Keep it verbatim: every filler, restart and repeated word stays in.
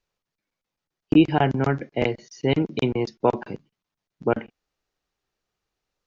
He had not a cent in his pocket, but